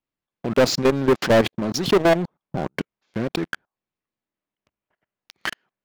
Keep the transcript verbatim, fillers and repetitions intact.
Und das nennen wir vielleicht mal Sicherung und fertig.